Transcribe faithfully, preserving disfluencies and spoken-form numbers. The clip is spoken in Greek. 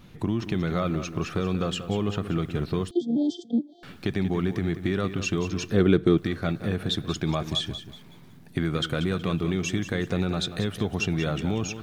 μικρούς και μεγάλους, προσφέροντας όλος αφιλοκερδώς και την πολύτιμη πείρα του σε όσους έβλεπε ότι είχαν έφεση προς τη μάθηση. Η διδασκαλία του Αντωνίου Σύρκα ήταν ένας εύστοχος συνδυασμός